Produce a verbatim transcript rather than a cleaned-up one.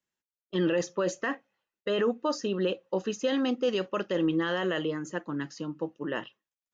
En respuesta, Perú Posible oficialmente dio por terminada la alianza con Acción Popular.